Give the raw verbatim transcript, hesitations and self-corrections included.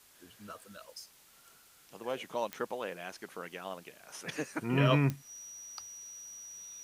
There's nothing else. Otherwise, you're calling triple A and asking for a gallon of gas. Yep.